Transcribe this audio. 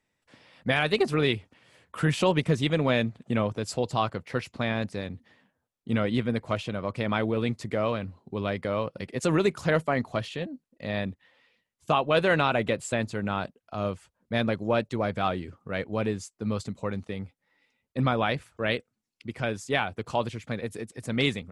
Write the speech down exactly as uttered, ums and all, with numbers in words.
Man, I think it's really crucial because even when, you know, this whole talk of church plant and, you know, even the question of, okay, am I willing to go and will I go? Like, it's a really clarifying question, and thought whether or not I get sent or not of, man, like, what do I value, right? What is the most important thing in my life, right? Because yeah, the call to church plant, it's, it's, it's amazing.